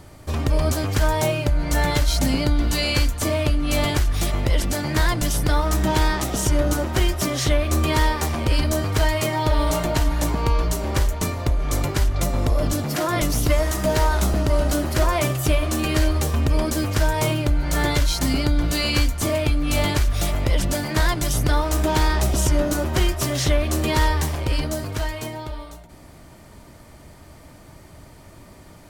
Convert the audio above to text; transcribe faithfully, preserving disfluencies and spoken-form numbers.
Буду твоим ночным видением, между нами снова сила притяжения, и мы вдвоем. Буду твоим светом, буду твоей тенью, буду твоим ночным видением, между нами снова сила притяжения, и мы вдвоем.